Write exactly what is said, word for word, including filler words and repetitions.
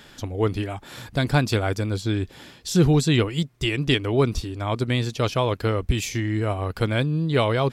什么问题啦，但看起来真的是似乎是有一点点的问题，然后这边是叫肖尔克必须呃可能有要